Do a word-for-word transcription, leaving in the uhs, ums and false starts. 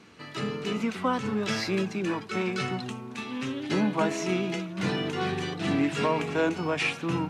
E de fato eu sinto em meu peito um vazio, me faltando as tuas